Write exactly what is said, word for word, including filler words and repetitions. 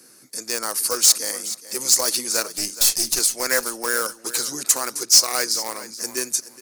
And then our first game, it was like he was at a beach. He just went everywhere because we were trying to put size on him. And then